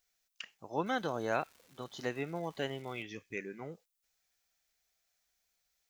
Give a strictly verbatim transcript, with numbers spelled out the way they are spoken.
Romain Doria, dont il avait momentanément usurpé le nom.